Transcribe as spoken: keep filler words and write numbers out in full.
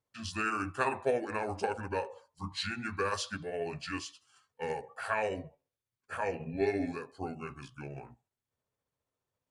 there, and kind of Paul and I were talking about Virginia basketball and just uh, how how low that program has gone.